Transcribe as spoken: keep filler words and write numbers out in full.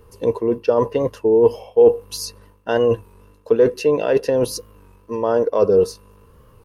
include jumping through hoops and collecting items, among others.